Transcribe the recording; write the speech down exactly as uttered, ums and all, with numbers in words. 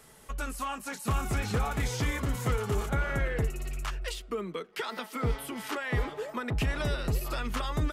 zwanzig zwanzig, ja, die schieben Filme, ey. Ich bin bekannt dafür zu flame. Meine Kehle ist ein Flammen.